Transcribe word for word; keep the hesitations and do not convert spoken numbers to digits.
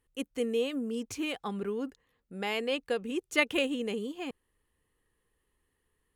اتنے میٹھے امرود میں نے کبھی چکھے ہی نہیں ہیں!